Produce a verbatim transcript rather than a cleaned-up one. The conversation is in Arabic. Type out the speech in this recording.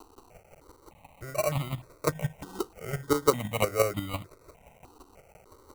لا مش للدرجة دي.